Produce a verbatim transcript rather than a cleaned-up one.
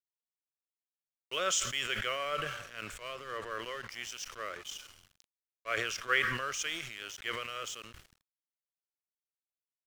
Blessed be the God and Father of our Lord Jesus Christ. By his great mercy, he has given us an